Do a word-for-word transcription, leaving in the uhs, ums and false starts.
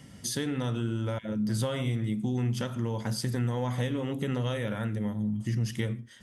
وصلنا الديزاين يكون شكله، حسيت ان هو حلو، ممكن نغير عندي، ما مفيش مشكلة.